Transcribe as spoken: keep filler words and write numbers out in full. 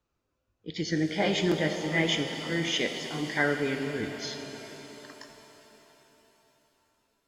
It is an occasional destination for cruise ships on Caribbean routes.